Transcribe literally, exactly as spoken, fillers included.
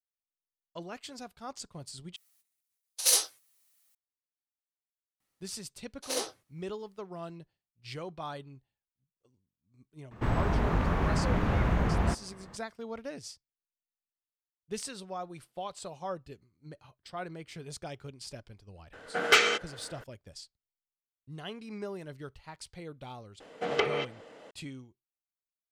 Elections have consequences. We This is typical middle of the run Joe Biden, you know, marginal progressive politics. This is exactly what it is. This is why we fought so hard to m- try to make sure this guy couldn't step into the White House because of stuff like this. ninety million of your taxpayer dollars are going to